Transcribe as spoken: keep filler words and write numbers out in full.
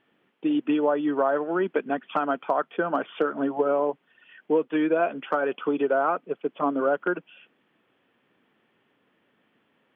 the B Y U rivalry, but next time I talk to him, I certainly will will do that and try to tweet it out if it's on the record.